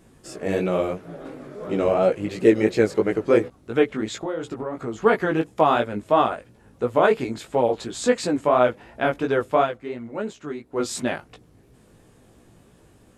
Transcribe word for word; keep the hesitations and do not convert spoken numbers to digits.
And, uh, you know, I, he just gave me a chance to go make a play. The victory squares the Broncos' record at five and five. The Vikings fall to six and five after their five-game win streak was snapped.